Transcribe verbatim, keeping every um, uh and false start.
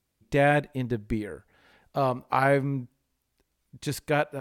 dad into beer. Um, I'm just got